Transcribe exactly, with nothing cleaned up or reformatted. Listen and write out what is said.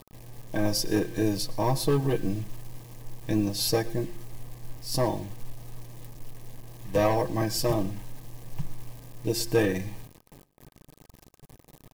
as it is also written in the second Psalm, Thou art my son, this day